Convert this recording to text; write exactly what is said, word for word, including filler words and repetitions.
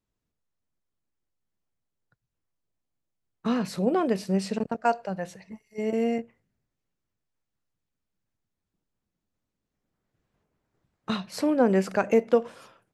ああ、そうなんですね。知らなかったです。へえ。あ、そうなんですか。えっと